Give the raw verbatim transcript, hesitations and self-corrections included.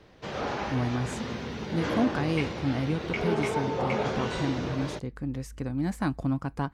思います。で、今回このエリオット・ペイジさんという方をテーマに話していくんですけど、皆さんこの方